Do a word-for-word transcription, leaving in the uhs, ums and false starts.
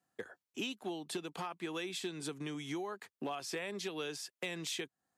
equal to the populations of New York, Los Angeles, and Chicago.